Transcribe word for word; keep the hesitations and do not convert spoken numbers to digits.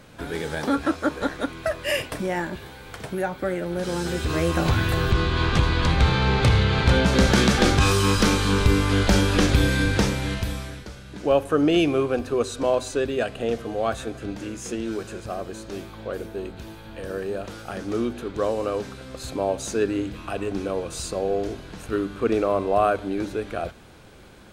The big event that happened there. Yeah, we operate a little under the radar. Well, for me, moving to a small city, I came from Washington, D C, which is obviously quite a big area. I moved to Roanoke, a small city. I didn't know a soul. Through putting on live music, I